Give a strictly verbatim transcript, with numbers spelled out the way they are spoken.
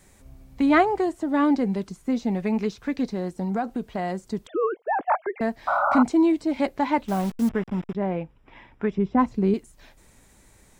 The anger surrounding the decision of English cricketers and rugby players to Africa continue to hit the headlines in Britain today. British athletes